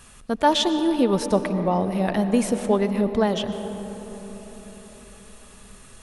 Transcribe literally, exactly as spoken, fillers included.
Natasha knew he was talking about her, and this afforded her pleasure.